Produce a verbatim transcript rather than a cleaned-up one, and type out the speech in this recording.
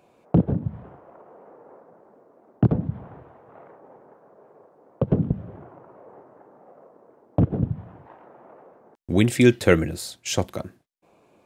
Winfield Terminus Shotgun.